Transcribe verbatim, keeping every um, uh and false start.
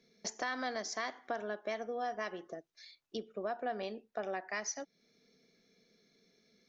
Està amenaçat per la pèrdua d'hàbitat i, probablement, per la caça.